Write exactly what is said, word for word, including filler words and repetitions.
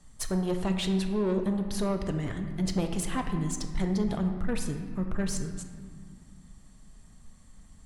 It's when the affections rule and absorb the man and make his happiness dependent on a person or persons.